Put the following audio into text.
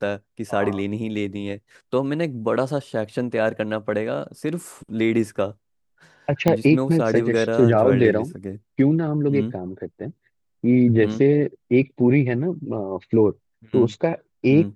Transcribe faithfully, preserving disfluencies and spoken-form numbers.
लगता है कि साड़ी हाँ। लेनी ही लेनी है। तो हमें ना एक बड़ा सा सेक्शन तैयार करना पड़ेगा सिर्फ लेडीज का, अच्छा, एक जिसमें वो मैं साड़ी सजेस्ट वगैरह सुझाव दे ज्वेलरी रहा ले हूँ। सके। क्यों ना हम लोग एक हम्म। काम करते हैं कि हम्म। जैसे एक पूरी है ना फ्लोर, तो हम्म। उसका एक हम्म।